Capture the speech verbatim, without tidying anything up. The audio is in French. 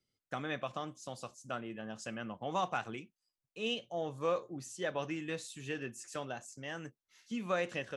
quand même importantes qui sont sorties dans les dernières semaines. Donc, on va en parler. Et on va aussi aborder le sujet de discussion de la semaine qui va être